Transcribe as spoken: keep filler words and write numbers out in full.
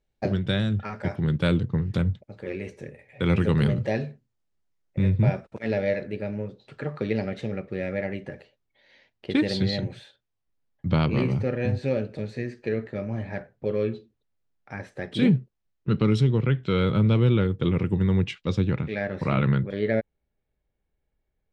Documental, Acá. documental, documental. Ok, listo. Te lo El recomiendo. documental, eh, Ujú. para poderla ver, digamos, yo creo que hoy en la noche me lo podía ver ahorita que, que Sí, sí, sí. terminemos. Va, va, va. Listo, Mm. Renzo, entonces creo que vamos a dejar por hoy hasta Sí, aquí. me parece correcto. Anda a verla, te lo recomiendo mucho. Vas a llorar, Claro, sí. probablemente. Voy a ir a